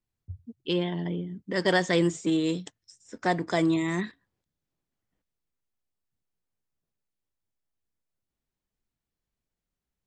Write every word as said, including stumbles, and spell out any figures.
Iya iya, udah ngerasain sih, suka dukanya.